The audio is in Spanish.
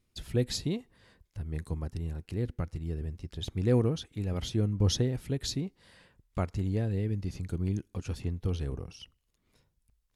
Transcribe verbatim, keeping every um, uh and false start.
Flexi, también con batería en alquiler, partiría de veintitrés mil euros y la versión Bose Flexi partiría de veinticinco mil ochocientos euros.